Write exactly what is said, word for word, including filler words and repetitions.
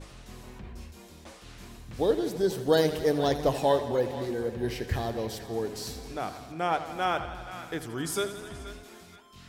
Where does this rank in like the heartbreak meter of your Chicago sports? Nah, not, not, it's recent.